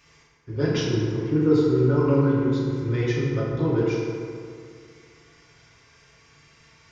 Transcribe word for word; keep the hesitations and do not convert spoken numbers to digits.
Eventually, computers will no longer use information but knowledge.